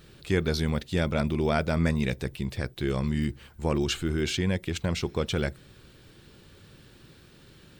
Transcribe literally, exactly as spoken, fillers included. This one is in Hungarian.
Kérdező, majd kiábránduló Ádám mennyire tekinthető a mű valós főhősének, és nem sokkal cselek